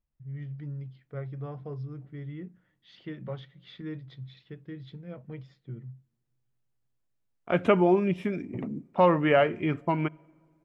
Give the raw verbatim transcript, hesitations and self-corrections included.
yüz binlik belki daha fazlalık veriyi şirket, başka kişiler için, şirketler için de yapmak istiyorum. E tabii onun için Power B I, Information